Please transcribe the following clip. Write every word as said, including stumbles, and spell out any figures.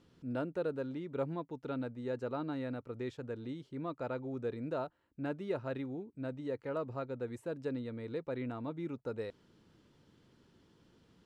ನಂತರದಲ್ಲಿ ಬ್ರಹ್ಮಪುತ್ರ ನದಿಯ ಜಲಾನಯನ ಪ್ರದೇಶದಲ್ಲಿ ಹಿಮ ಕರಗುವುದರಿಂದ ನದಿಯ ಹರಿವು ನದಿಯ ಕೆಳಭಾಗದ ವಿಸರ್ಜನೆಯ ಮೇಲೆ ಪರಿಣಾಮ ಬೀರುತ್ತದೆ.